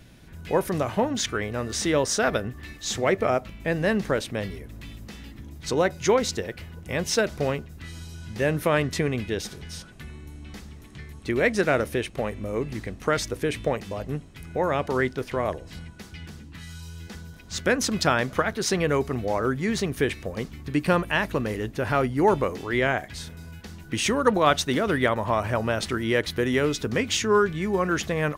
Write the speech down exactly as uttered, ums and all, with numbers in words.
Or from the home screen on the C L seven, swipe up and then press Menu. Select Joystick and Set Point, then find Tuning Distance. To exit out of fish point mode, you can press the fish point button or operate the throttles. Spend some time practicing in open water using fish point to become acclimated to how your boat reacts. Be sure to watch the other Yamaha Hellmaster E X videos to make sure you understand